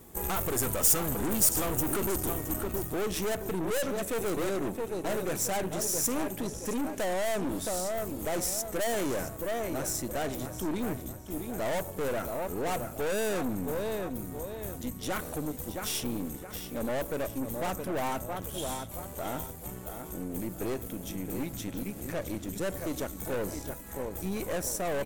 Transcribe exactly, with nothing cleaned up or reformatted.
Apresentação Luiz Cláudio Canuto. Hoje é primeiro de fevereiro, aniversário de cento e trinta anos da estreia na cidade de Turim da ópera La Bohème de Giacomo Puccini. É uma ópera em quatro atos, tá? Um libreto de Luigi Licca e Giuseppe Giacosa. E essa